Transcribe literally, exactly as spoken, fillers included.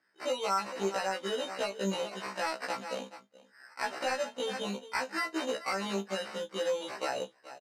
curiosity that I really felt the need to start something. I started thinking, I can't be the only person feeling this way.